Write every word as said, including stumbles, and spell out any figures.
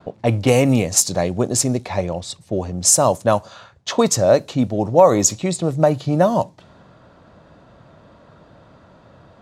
again yesterday, witnessing the chaos for himself. Now, Twitter keyboard warriors accused him of making up